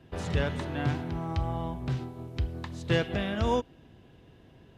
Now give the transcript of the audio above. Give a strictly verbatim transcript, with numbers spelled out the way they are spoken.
Steps now, stepping over.